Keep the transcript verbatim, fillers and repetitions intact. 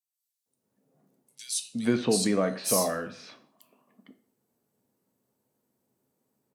This will be like SARS.